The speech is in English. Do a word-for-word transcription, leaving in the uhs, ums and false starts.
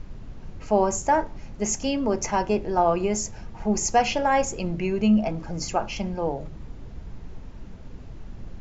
For a start the scheme will target lawyers who specialise in building and construction law